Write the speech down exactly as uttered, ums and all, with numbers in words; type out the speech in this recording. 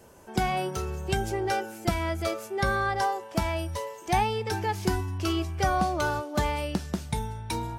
Day, internet says it's not okay. Day, the Gasuki go away.